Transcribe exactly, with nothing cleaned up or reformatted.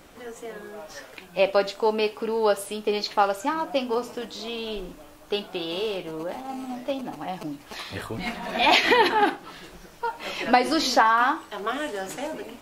É, pode comer cru assim, tem gente que fala assim, ah, tem gosto de tempero. É, não tem não, é ruim. É ruim? É. Mas o chá... Amarga, sabe?